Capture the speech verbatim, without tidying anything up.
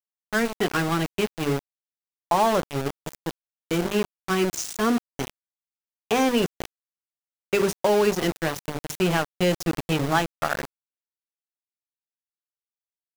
encouragement I want to give you, all of you, is that they need to find something, anything. It was always interesting to see how kids who became lifeguards